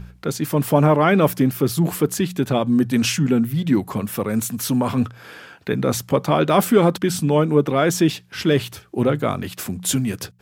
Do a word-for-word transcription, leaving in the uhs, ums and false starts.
dass sie von vornherein auf den Versuch verzichtet haben, mit den Schülern Videokonferenzen zu machen. Denn das Portal dafür hat bis neun Uhr dreißig schlecht oder gar nicht funktioniert.